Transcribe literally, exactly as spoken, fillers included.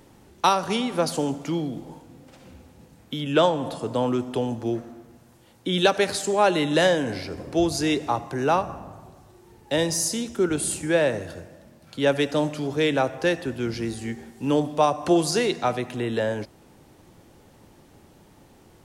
arrive à son tour. Il entre dans le tombeau. Il aperçoit les linges posés à plat, ainsi que le suaire qui avait entouré la tête de Jésus, non pas posé avec les linges,